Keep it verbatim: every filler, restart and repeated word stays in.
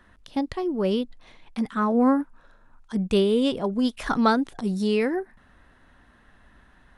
Can't I wait an hour, a day, a week, a month, a year?